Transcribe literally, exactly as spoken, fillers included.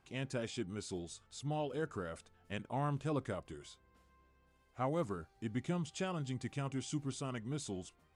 anti-ship missiles, small aircraft, and armed helicopters. However, it becomes challenging to counter supersonic missiles